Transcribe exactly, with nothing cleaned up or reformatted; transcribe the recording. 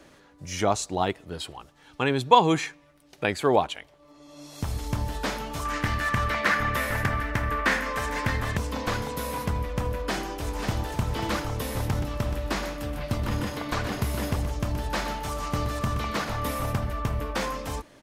just like this one. My name is Bohush. Thanks for watching.